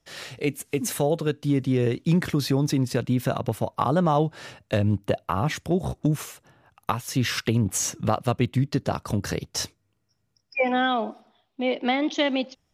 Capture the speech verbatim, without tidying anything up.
Jetzt, jetzt fordern die, die Inklusionsinitiative aber vor allem auch ähm, den Anspruch auf Assistenz. Was, was bedeutet das konkret? Genau. Menschen mit